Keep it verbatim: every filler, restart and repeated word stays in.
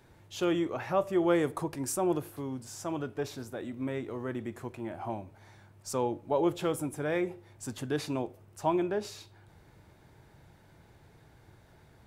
show you a healthier way of cooking some of the foods, some of the dishes that you may already be cooking at home. So what we've chosen today is a traditional Tongan dish.